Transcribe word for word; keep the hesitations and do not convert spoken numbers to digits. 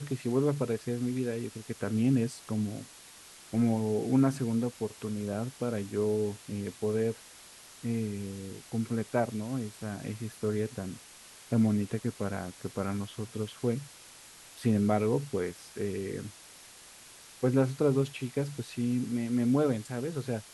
que si vuelve a aparecer en mi vida, yo creo que también es como, como una segunda oportunidad para yo eh, poder eh, completar, ¿no? Esa, esa historia tan, tan bonita que para, que para nosotros fue. Sin embargo, pues, eh, pues las otras dos chicas, pues sí me, me mueven, ¿sabes? O sea,